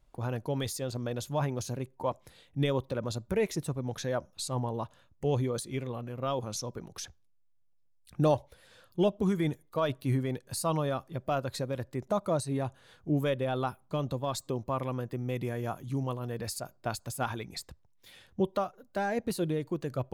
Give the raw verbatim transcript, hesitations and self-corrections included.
kun hänen komissionsa meinasi vahingossa rikkoa neuvottelemansa Brexit-sopimuksen ja samalla Pohjois-Irlannin rauhansopimuksen. No, loppu hyvin, kaikki hyvin, sanoja ja päätöksiä vedettiin takaisin ja U V D L kantoi vastuun parlamentin, media ja Jumalan edessä tästä sählingistä. Mutta tämä episodi ei kuitenkaan